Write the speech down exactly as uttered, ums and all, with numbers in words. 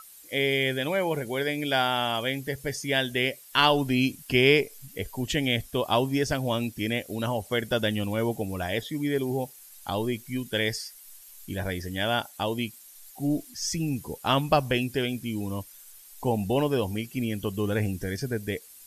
Eh, de nuevo, recuerden la venta especial de Audi, que escuchen esto, Audi de San Juan tiene unas ofertas de año nuevo como la S U V de lujo Audi Q tres y la rediseñada Audi Q cinco, ambas veinte veintiuno con bonos de dos mil quinientos dólares e intereses desde